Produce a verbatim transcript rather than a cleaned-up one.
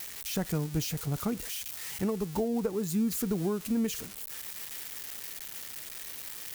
shekel b'shekel HaKodesh, and all the gold that was used for the work in the Mishkan.